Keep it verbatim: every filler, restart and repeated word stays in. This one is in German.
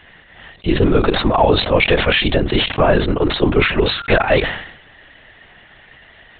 Diese möge zum Austausch der verschiedenen Sichtweisen und zum Beschluss geeignet